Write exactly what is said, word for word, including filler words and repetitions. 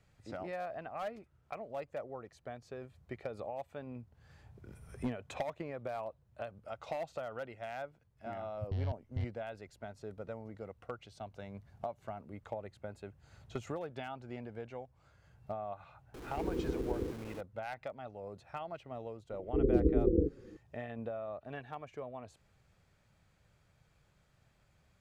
So. Yeah, and I, I don't like that word expensive, because often, you know, talking about a, a cost I already have, yeah. uh, we don't view that as expensive, but then when we go to purchase something up front, we call it expensive. So it's really down to the individual. Uh, how much is it worth to me to back up my loads? How much of my loads do I want to back up? And, uh, and then how much do I want to